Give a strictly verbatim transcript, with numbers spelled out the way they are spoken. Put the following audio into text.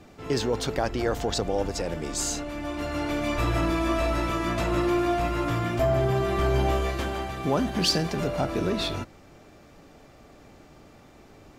Israel took out the Air Force of all of its enemies. One percent of the population.